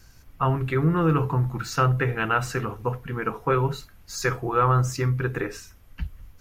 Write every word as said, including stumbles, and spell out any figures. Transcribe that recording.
Aunque uno de los concursantes ganase los dos primeros juegos, se jugaban siempre tres.